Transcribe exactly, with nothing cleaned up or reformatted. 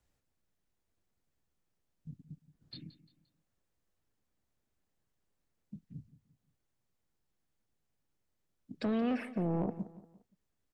堆衣服